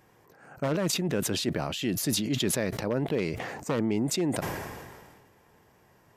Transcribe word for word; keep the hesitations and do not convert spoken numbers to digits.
而赖清德则是表示，自己一直在台湾队，在民进党。